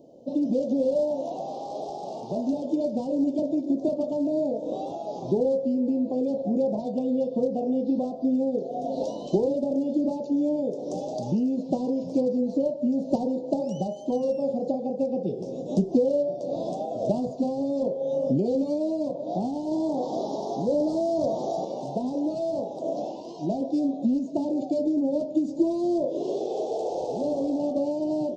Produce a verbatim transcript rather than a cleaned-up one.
देखिए बंदिया की एक गाड़ी निकलती कुत्ते पकड़ने, दो तीन दिन पहले पूरे भाग जाएंगे, कोई डरने की बात नहीं है, कोई डरने की बात नहीं है। बीस तारीख के दिन से तीस तारीख तक दस करोड़ रुपए खर्चा करते करते कितने दस करोड़ ले लो, हाँ ले लो, डाल लो, लेकिन तीस तारीख के दिन वोट किसको?